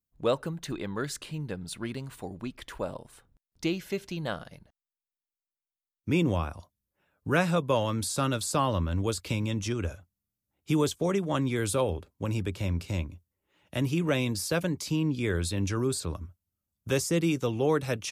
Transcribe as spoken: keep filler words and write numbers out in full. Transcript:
Welcome to Immerse Kingdoms reading for week twelve, day fifty-nine. Meanwhile, Rehoboam son of Solomon was king in Judah. He was forty-one years old when he became king, and he reigned seventeen years in Jerusalem, the city the Lord had